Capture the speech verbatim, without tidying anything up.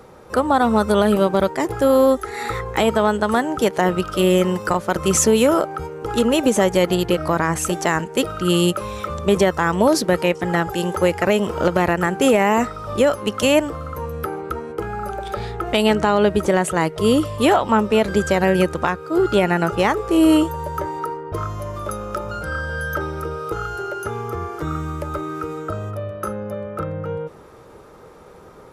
Assalamualaikum warahmatullahi wabarakatuh. Ayo teman-teman, kita bikin cover tisu yuk. Ini bisa jadi dekorasi cantik di meja tamu sebagai pendamping kue kering lebaran nanti ya. Yuk bikin. Pengen tahu lebih jelas lagi? Yuk mampir di channel YouTube aku, Diana Novianti.